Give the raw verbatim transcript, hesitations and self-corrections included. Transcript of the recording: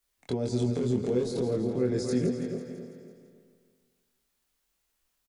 ¿Tú haces un presupuesto o algo por el estilo?